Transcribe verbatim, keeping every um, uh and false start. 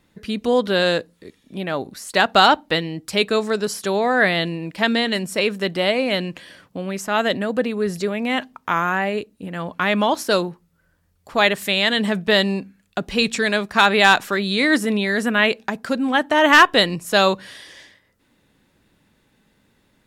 people to, you know, step up and take over the store and come in and save the day. And when we saw that nobody was doing it, I, you know, I'm also quite a fan and have been a patron of Caveat for years and years, and I, I couldn't let that happen. So